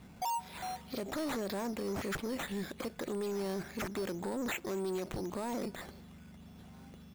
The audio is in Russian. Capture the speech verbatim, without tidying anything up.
Я тоже радуюсь и слышу, это у меня Сберголос, он меня пугает.